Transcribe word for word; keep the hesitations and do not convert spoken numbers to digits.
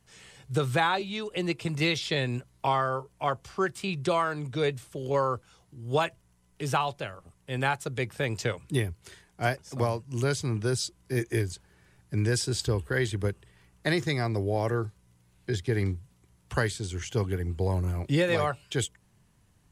The value and the condition are are pretty darn good for what is out there, and that's a big thing too. Yeah. I, so. Well, listen, this it is, and this is still crazy, but anything on the water is getting, prices are still getting blown out. Yeah, they like, are. Just